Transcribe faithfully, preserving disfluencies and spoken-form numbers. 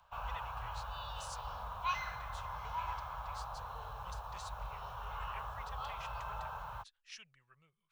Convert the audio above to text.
In any case, the soul, with its humiliating indecency, must disappear, and every temptation to intemperance should be removed.